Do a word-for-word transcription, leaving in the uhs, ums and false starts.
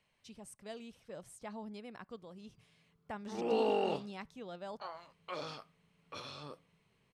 a skvelých vzťahoch, neviem ako dlhých, tam vždy je nejaký level.